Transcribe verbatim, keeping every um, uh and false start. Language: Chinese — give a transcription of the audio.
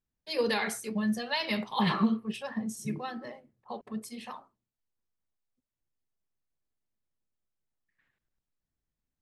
是有点儿喜欢在外面跑，不是很习惯在跑步机上。